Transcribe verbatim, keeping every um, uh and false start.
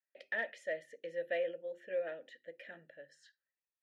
Access is available throughout the campus.